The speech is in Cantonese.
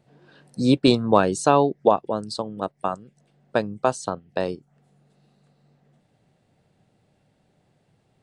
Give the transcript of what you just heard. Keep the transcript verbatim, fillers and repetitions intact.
以便維修或運送物品並不神秘